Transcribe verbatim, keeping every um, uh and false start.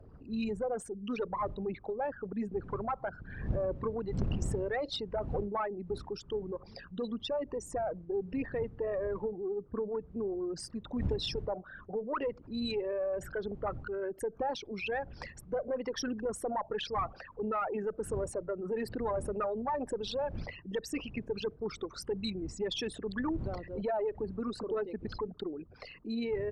І зараз дуже багато моїх колег в різних форматах проводять якісь речі, так, онлайн і безкоштовно. Долучайтеся, дихайте, проводь, ну, слідкуйте, що там говорять. І, скажімо так, це теж уже, навіть якщо людина сама прийшла на, і записалася, зареєструвалася на онлайн, це вже для психіки це вже поштовх, стабільність. Я щось роблю, да, да. я якось беру ситуацію під контроль. І